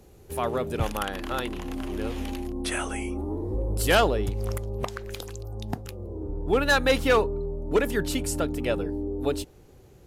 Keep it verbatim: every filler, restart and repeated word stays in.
if I rubbed it on my hiney, you know? Jelly. Jelly? Wouldn't that make you... What if your cheeks stuck together? Once you